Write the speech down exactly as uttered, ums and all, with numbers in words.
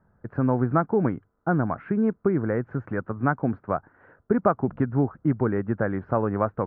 Это новый знакомый, а на машине появляется след от знакомства. При покупке двух и более деталей в салоне «Восток»